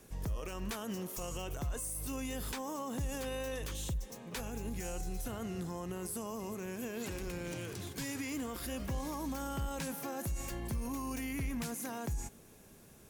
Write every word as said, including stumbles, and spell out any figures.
دارم من فقط از توی خواهش برگرد تنها نزارش. ببین آخه با معرفت دوریم ازت